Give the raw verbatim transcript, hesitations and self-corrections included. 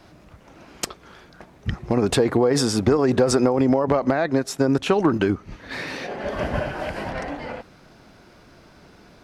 One of the takeaways is that Billy doesn't know any more about magnets than the children do.